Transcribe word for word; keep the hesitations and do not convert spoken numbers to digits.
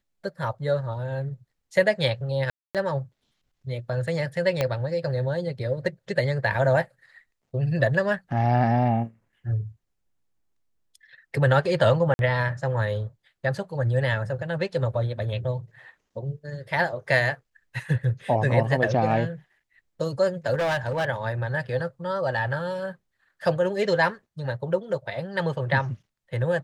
tích hợp vô họ sáng tác nhạc nghe lắm không? Nhạc bằng sáng nhạc sáng tác nhạc bằng mấy cái công nghệ mới như kiểu tích trí tuệ nhân tạo đâu á, cũng đỉnh lắm á. À, Ừ. Cái mình nói cái ý tưởng của mình ra xong rồi cảm xúc của mình như thế nào xong cái nó viết cho một bài, bài nhạc luôn, cũng ờ, khá là ok á. ổn Tôi nghĩ tôi ổn sẽ không phải thử cái đó. trái. Tôi có thử qua thử qua rồi mà nó kiểu nó nó gọi là nó không có đúng ý tôi lắm nhưng mà cũng đúng được khoảng năm mươi phần trăm, thì đúng là